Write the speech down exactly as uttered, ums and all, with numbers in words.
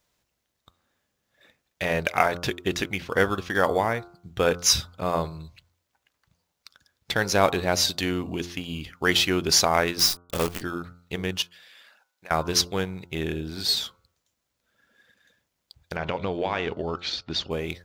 And I took it took me forever to figure out why, but um, turns out it has to do with the ratio, the size of your image. Now this one is, and I don't know why it works this way,